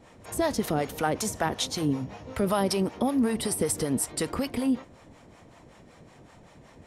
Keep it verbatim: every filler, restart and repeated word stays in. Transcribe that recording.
Certified Flight Dispatch Team, providing en route assistance to quickly